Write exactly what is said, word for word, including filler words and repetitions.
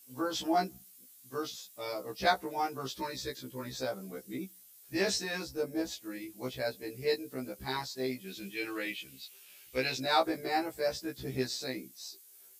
verse one, verse uh, or chapter one, verse twenty-six and twenty-seven with me. This is the mystery which has been hidden from the past ages and generations, but has now been manifested to his saints.